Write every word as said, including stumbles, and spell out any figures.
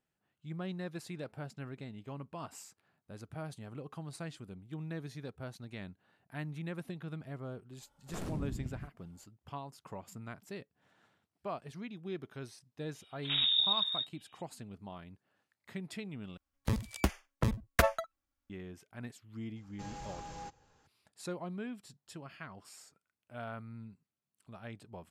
You may never see that person ever again. You go on a bus, there's a person, you have a little conversation with them, you'll never see that person again. And you never think of them ever. Just, just one of those things that happens. Paths cross and that's it. But it's really weird because there's a path that keeps crossing with mine continually years, and it's really, really odd. So I moved to a house um, that I, well,